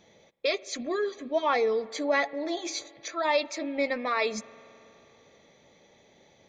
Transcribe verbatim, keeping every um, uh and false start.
It's worthwhile to at least try to minimize